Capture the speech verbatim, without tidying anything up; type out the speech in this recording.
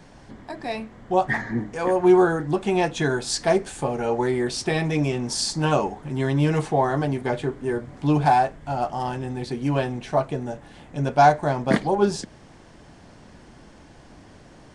Okay. Well, we were looking at your Skype photo where you're standing in snow and you're in uniform and you've got your, your blue hat uh, on and there's a U N truck in the in the background. But what was